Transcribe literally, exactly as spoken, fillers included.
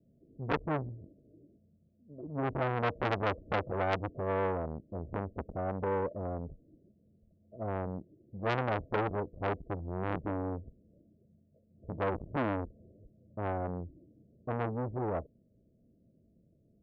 This is, you were talking about sort of like psychological and, and things to ponder, and um, one of my favorite types of movies to go see, um, and they're usually like